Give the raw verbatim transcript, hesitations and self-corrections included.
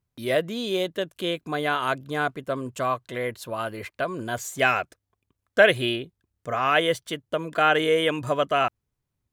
यदि एतत् केक् मया आज्ञापितं चाकलेट् स्वादिष्टं न स्यात् तर्हि प्रायश्चित्तं कारयेयं भवता।